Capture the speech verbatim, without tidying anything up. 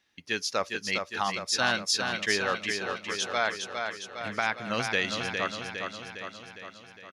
He did stuff that made common sense, and we treated our people with respect. And back in those days, you didn't talk